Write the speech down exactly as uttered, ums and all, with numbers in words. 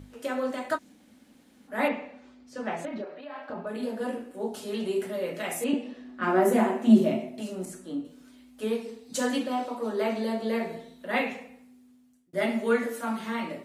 क्या बोलते हैं, राइट। सो वैसे जब भी आप कबड्डी अगर वो खेल देख रहे हैं तो ऐसे ही आवाजें आती है टीम्स की कि जल्दी पैर पकड़ो, leg leg leg, right, then hold from hand,